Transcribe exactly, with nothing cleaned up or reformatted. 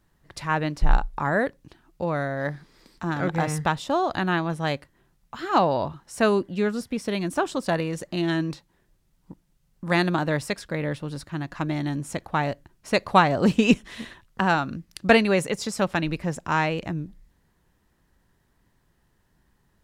tab into art or um, okay. a special. And I was like, wow. So you'll just be sitting in social studies and random other sixth graders will just kind of come in and sit quiet, sit quietly. um, but anyways, it's just so funny because I am